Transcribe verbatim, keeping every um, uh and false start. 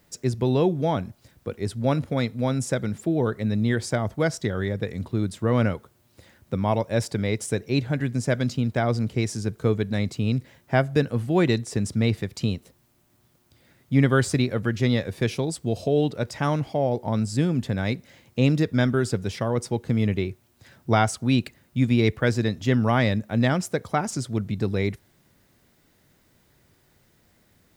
is below one, but is one point one seven four in the near southwest area that includes Roanoke. The model estimates that eight hundred seventeen thousand cases of covid nineteen have been avoided since May fifteenth. University of Virginia officials will hold a town hall on Zoom tonight aimed at members of the Charlottesville community. Last week, U V A President Jim Ryan announced that classes would be delayed